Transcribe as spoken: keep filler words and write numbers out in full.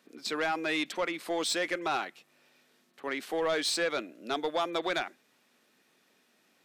It's around the twenty-four second mark. twenty-four oh seven. Number one, the winner.